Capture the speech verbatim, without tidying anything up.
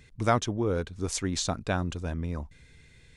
Without a word, the three sat down to their meal.